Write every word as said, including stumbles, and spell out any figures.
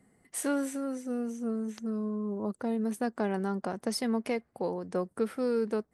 そうそうそうそうそう。わかります。だからなんか私も結構ドッグフード